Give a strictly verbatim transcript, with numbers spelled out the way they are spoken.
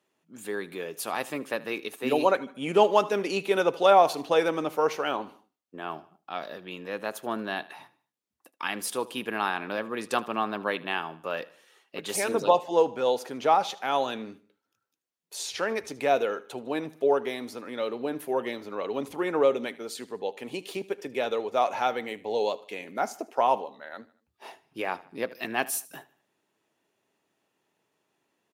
very good. So I think that they, if they, you don't want to, you don't want them to eke into the playoffs and play them in the first round. No, uh, I mean that, that's one that I'm still keeping an eye on. I know everybody's dumping on them right now, but it but just can seems the like, Buffalo Bills, can Josh Allen string it together to win four games, and you know, to win four games in a row, to win three in a row to make it to the Super Bowl? Can he keep it together without having a blow up game? That's the problem, man. Yeah. Yep. And that's,